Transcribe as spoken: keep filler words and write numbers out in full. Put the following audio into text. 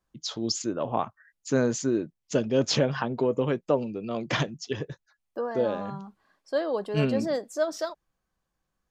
一出事的话，真的是整个全韩国都会动的那种感觉。对啊，对，所以我觉得就是只有生